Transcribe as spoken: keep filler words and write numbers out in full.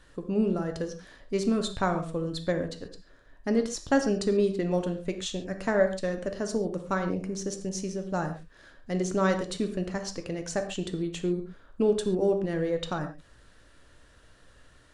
of moonlighters is most powerful and spirited, and it is pleasant to meet in modern fiction a character that has all the fine inconsistencies of life, and is neither too fantastic an exception to be true, nor too ordinary a type.